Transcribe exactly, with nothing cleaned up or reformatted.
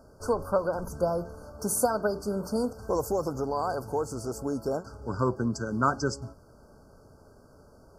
Tour program today to celebrate Juneteenth. Well, the fourth of July, of course, is this weekend. We're hoping to not just